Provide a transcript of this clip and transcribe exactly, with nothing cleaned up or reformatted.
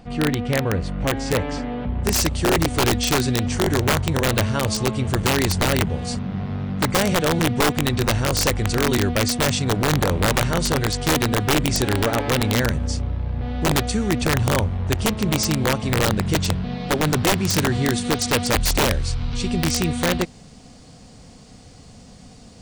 Security cameras, part six. This security footage shows an intruder walking around a house looking for various valuables. The guy had only broken into the house seconds earlier by smashing a window while the house owner's kid and their babysitter were out running errands. When the two return home, the kid can be seen walking around the kitchen, but when the babysitter hears footsteps upstairs, she can be seen frantic